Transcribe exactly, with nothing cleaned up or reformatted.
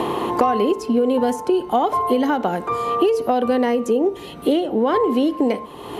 College, University of Allahabad is organizing a one-week